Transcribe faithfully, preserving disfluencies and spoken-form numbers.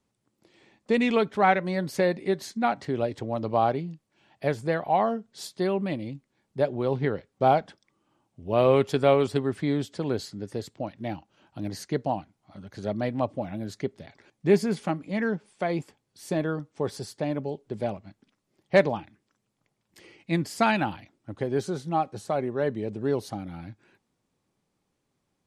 Then he looked right at me and said, "It's not too late to warn the body, as there are still many that will hear it. But woe to those who refuse to listen at this point." Now, I'm going to skip on because I made my point. I'm going to skip that. This is from Interfaith Center for Sustainable Development. Headline: In Sinai, okay, this is not the Saudi Arabia, the real Sinai.